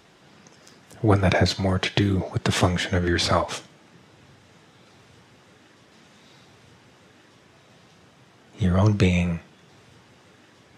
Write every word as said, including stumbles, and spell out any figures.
one that has more to do with the function of yourself. Your own being,